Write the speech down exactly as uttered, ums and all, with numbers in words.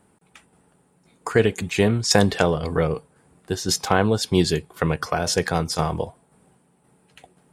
Critic Jim Santella wrote, "This is timeless music from a classic ensemble".